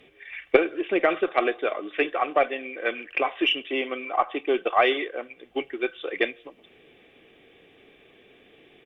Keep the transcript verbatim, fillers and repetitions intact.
Das ist eine ganze Palette. Also es fängt an bei den ähm, klassischen Themen, Artikel drei ähm, im Grundgesetz zu ergänzen.